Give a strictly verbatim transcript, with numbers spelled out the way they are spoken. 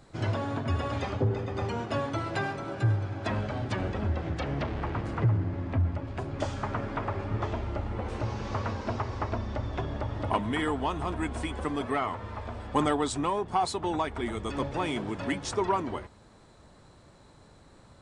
A mere one hundred feet from the ground, when there was no possible likelihood that the plane would reach the runway.